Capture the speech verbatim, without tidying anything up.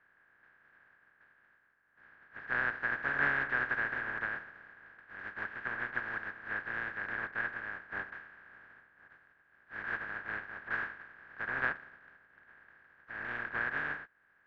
जल्द रेडी हो रहा है। मेरी कोशिश होगी कि वो जैसे रेडी होता है तो मैं आपको वीडियो बना के अपलोड करूँगा। Any inquiry